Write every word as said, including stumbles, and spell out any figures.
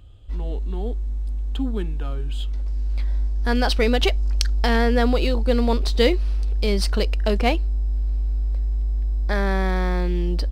naught naught to Windows. And that's pretty much it. And then what you're going to want to do is click OK. And